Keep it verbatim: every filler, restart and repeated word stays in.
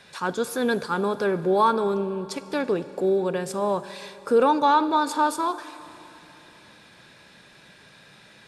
자주 쓰는 단어들 모아놓은 책들도 있고, 그래서 그런 거 한번 사서